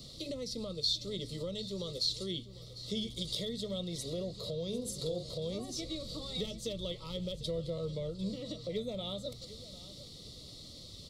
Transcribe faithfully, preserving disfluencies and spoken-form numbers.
recognize him on the street. If you run into him on the street, he, he carries around these little coins, gold coins. I'll give you a coin. That said, like, I met George R. R. Martin. Like, isn't that awesome?